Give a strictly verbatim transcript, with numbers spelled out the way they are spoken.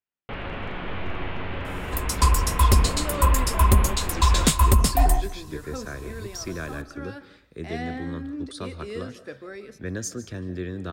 Vesaire hepsiyle alakalı ellerinde bulunan hukuksal haklar ve nasıl kendilerini